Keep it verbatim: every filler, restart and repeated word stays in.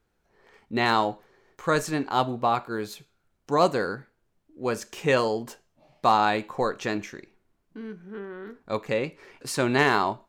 Now, President Abu Bakr's brother was killed by court gentry. Mm-hmm. Okay? So now,